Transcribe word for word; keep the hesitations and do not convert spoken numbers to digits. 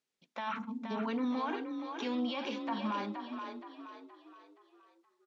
Estás de buen humor que un día que estás mal.